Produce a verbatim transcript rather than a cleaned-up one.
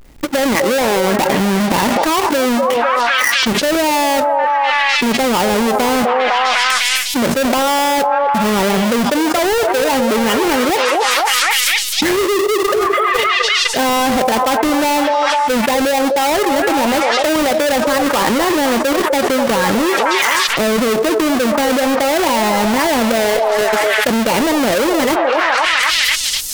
với ảnh là bạn đã có đi một cái người ta gọi là gì ta một cái ba gọi là bị tinh tú của làng điện ảnh Hàn Quốc à, thật là coi phim lên vì trai đi ăn tối nói chung là mấy tôi là tôi là fan của ảnh đó nên là tôi thích coi phim của ảnh. Ừ, thì cái phim Tình Trai Đi Ăn Tối là nó là về tình cảm nam nữ mà đó.